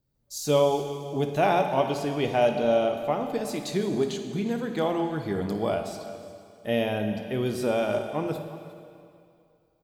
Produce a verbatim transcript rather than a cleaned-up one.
So with that, obviously we had uh, Final Fantasy two, which we never got over here in the West, and it was uh, on the